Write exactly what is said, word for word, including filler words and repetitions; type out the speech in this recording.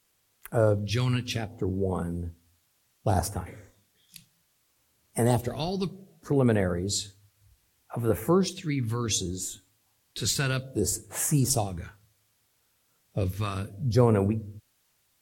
of Jonah chapter one last time. And after all the preliminaries of the first three verses to set up this sea saga of uh, Jonah, we